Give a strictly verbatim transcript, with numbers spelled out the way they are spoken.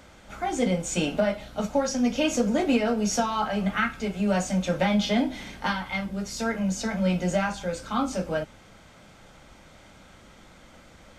presidency. But of course, in the case of Libya, we saw an active U S intervention uh, and with certain, certainly disastrous consequences.